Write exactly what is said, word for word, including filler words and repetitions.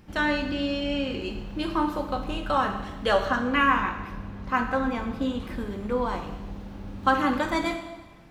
ใจดีมีความสุขกับพี่ก่อนเดี๋ยวครั้งหน้าทันต้องเลี้ยงพี่คืนด้วยเพราะทันก็จะได้